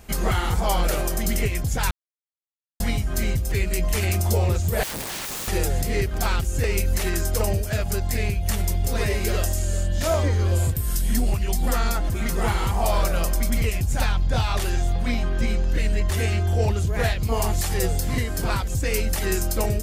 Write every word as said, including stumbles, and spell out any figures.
Grind harder, we getting tired. We deep in the game, call us rap. Hip-hop saviors, don't ever think you can play us. Yeah. You on your grind, we grind harder. We getting top dollars. We deep in the game, call us rap monsters. Hip-hop saviors, don't